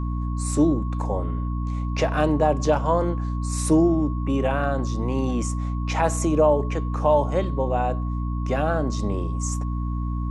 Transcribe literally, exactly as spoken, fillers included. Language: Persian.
سود کن که اندر جهان سود بی رنج نیست. کسی را که کاهل بود گنج نیست.